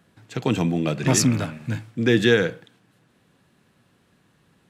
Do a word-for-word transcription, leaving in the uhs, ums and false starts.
채권 전문가들이. 맞습니다. 네. 근데 이제